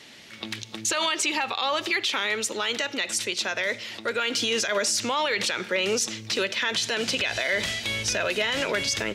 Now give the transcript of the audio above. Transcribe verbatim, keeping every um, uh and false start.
So once you have all of your charms lined up next to each other, we're going to use our smaller jump rings to attach them together. So again, we're just going